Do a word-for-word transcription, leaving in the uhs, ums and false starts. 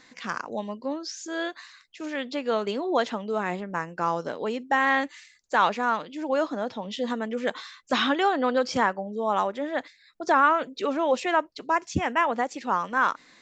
卡，我们公司就是这个灵活程度还是蛮高的。我一般早上就是我有很多同事，他们就是早上六点钟就起来工作了，我真是我早上有时候我睡到就八七点半我才起床呢。